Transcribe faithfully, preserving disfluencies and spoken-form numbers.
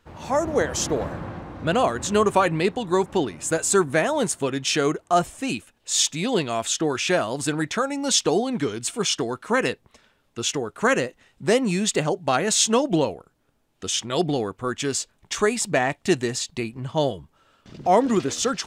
hardware store. Menards notified Maple Grove police that surveillance footage showed a thief stealing off store shelves and returning the stolen goods for store credit. The store credit then used to help buy a snowblower. The snowblower purchase traced back to this Dayton home. Armed with a search